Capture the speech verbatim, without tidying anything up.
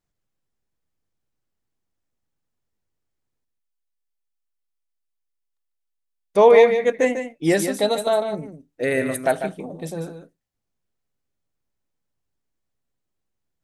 Todo bien, fíjate. ¿Y eso que andas tan eh, nostálgico? ¿Qué es eso?